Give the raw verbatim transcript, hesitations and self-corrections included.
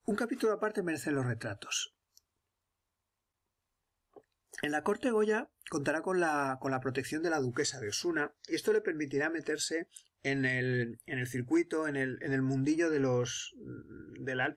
Un capítulo aparte merecen los retratos. En la corte Goya contará con la, con la protección de la duquesa de Osuna, y esto le permitirá meterse en el, en el circuito, en el, en el mundillo de los, de la